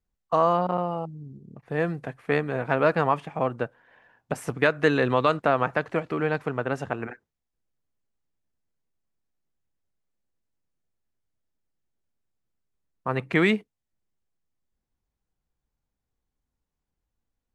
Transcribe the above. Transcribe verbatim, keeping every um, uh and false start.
اه فهمتك، فهم، خلي بالك انا ما اعرفش الحوار ده. بس بجد ال- الموضوع انت محتاج تروح تقوله هناك في المدرسه، خلي بالك. عن الكيوي.